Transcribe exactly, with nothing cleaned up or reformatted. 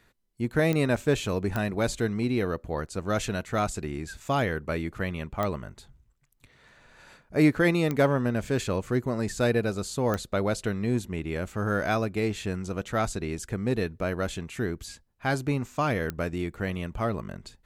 Ukrainian official behind Western media reports of Russian atrocities fired by Ukrainian parliament. A Ukrainian government official frequently cited as a source by Western news media for her allegations of atrocities committed by Russian troops has been fired by the Ukrainian parliament,